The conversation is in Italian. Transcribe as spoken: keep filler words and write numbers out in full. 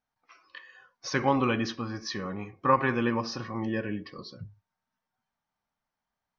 Secondo le disposizioni proprie delle vostre famiglie religiose.